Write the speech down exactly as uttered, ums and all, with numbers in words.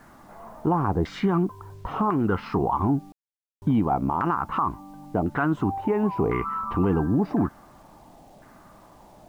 辣的香，烫的爽。一碗麻辣烫让甘肃天水成为了无数